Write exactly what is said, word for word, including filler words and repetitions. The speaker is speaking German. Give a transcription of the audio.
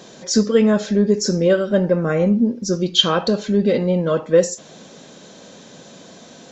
Zubringerflüge zu mehreren Gemeinden sowie Charterflüge in den Nordwesten